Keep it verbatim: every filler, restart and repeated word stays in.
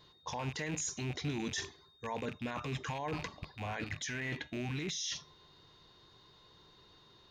Contents include Robert Mapplethorpe, Margaret Urlich,